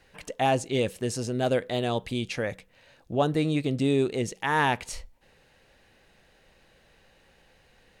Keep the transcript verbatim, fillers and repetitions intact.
as if. This is another N L P trick. One thing you can do is act